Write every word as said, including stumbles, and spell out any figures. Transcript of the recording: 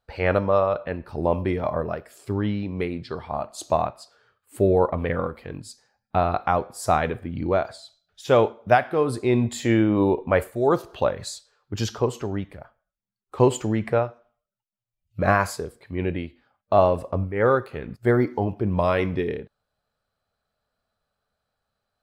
Panama and Colombia are like three major hot spots for Americans uh, outside of the U S. So that goes into my fourth place, which is Costa Rica. Costa Rica, massive community of Americans, very open-minded.